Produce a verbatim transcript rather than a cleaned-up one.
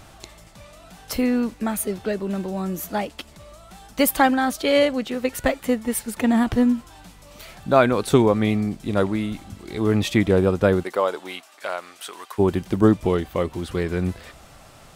two massive global number ones. Like, this time last year, would you have expected this was going to happen? No, not at all. I mean, you know, we, we were in the studio the other day with the guy that we um, sort of recorded the Rude Boy vocals with, and